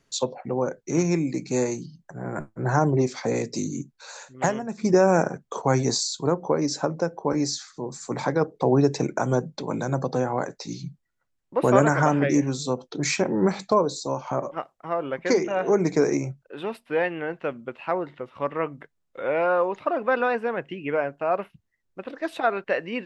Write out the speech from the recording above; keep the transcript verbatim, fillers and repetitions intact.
الصبح اللي هو ايه اللي جاي، انا أنا هعمل ايه في حياتي؟ هل مم. انا في ده كويس؟ ولو كويس هل ده كويس في, في الحاجة طويلة الامد، ولا انا بضيع وقتي؟ بص ولا هقول لك انا على هعمل ايه حاجة. بالظبط؟ مش محتار الصراحة. ه- هقول لك اوكي، انت قول لي كده ايه. جوست يعني ان انت بتحاول تتخرج، آه وتخرج بقى اللي هو زي ما تيجي بقى، انت عارف. ما تركزش على التقدير